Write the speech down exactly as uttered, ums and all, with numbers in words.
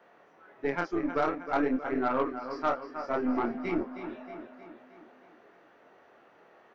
deja su lugar al entrenador salmantino.